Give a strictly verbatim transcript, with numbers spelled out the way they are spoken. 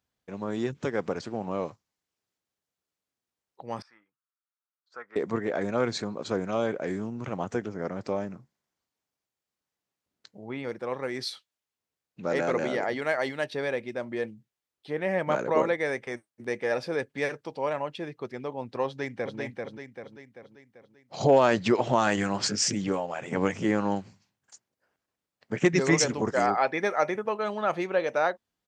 Que no me vi esta que parece como nueva. ¿Cómo así? O sea que, porque hay una versión, o sea, hay, una, hay un remaster que le sacaron a esta vaina. Uy, ahorita lo reviso. Vale, Ey, pero dale, pilla, dale. Hay una, hay una chévere aquí también. ¿Quién es el más Dale, probable que de, que de quedarse despierto toda la noche discutiendo con trolls de internet? De internet, de internet, de internet, de internet. Joder, yo, joder, yo no sé si yo, marica, porque es que yo no. Es que es Yo creo que difícil tú- porque yo- a, a ti te, a ti te tocan una fibra que te da